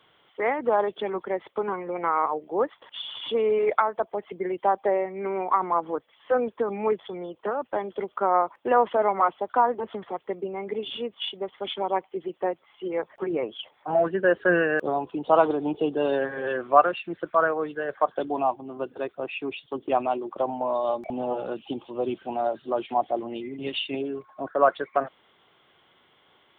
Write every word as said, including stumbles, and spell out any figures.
deoarece lucrez până în luna august și altă posibilitate nu am avut. Sunt mulțumită pentru că le ofer o masă caldă, sunt foarte bine îngrijiți și desfășoară activități cu ei. Am auzit despre înființarea grădiniței de vară și mi se pare o idee foarte bună, având în vedere că și eu și soția mea lucrăm în timpul verii până la jumatea lunii iulie și în felul acesta